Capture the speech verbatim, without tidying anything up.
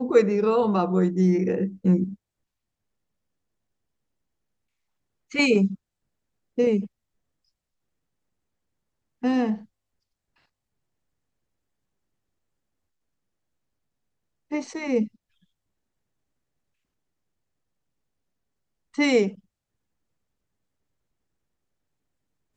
Comunque di Roma vuoi dire? Mm. Sì, sì. Eh, sì, sì, sì.